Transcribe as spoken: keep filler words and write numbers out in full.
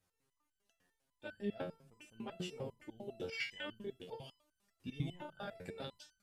Daher wird von manchen Autoren das Sternbild auch Lineal genannt.